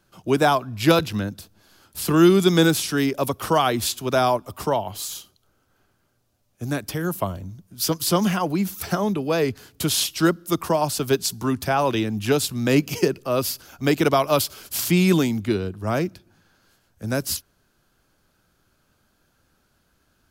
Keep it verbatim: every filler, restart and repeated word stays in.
without judgment through the ministry of a Christ without a cross. Isn't that terrifying? Some, somehow we've found a way to strip the cross of its brutality and just make it us, make it about us feeling good, right? And that's